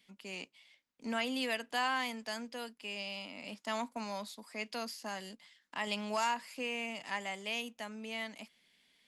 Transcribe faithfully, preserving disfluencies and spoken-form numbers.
que no hay libertad en tanto que estamos como sujetos al, al lenguaje, a la ley también. Es